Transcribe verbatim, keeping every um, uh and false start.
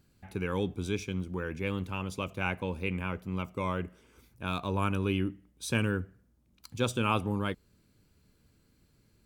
to their old positions where Jalen Thomas left tackle, Hayden Howerton left guard, uh, Alana Lee center, Justin Osborne right